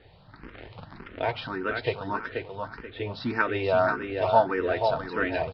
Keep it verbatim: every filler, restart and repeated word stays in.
Actually, let's Actually, take a look. Take a look. So you can see how the, uh, the, uh, the hallway lights up. It's very nice.